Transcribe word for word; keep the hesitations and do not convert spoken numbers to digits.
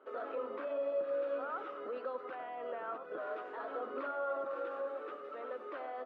Sucking dick, we gon' find out. Out the blow, been the past.